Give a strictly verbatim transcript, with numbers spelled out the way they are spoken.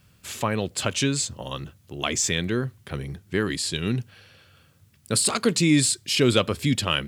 final touches on Lysander coming very soon. Now, Socrates shows up a few times